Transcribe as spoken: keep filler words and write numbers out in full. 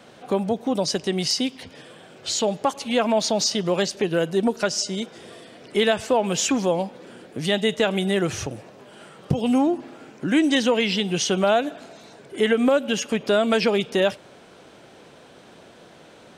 comme beaucoup dans cet hémicycle, sont particulièrement sensibles au respect de la démocratie et la forme, souvent, vient déterminer le fond. Pour nous, l'une des origines de ce mal est le mode de scrutin majoritaire